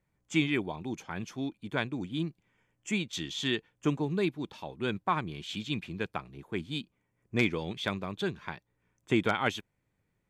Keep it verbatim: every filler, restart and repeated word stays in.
近日网络传出一段录音，据指是中共内部讨论罢免习近平的党内会议，内容相当震撼。这段二十